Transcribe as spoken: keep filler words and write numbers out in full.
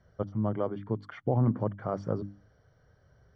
Heute haben wir, glaube ich, kurz gesprochen im Podcast. Also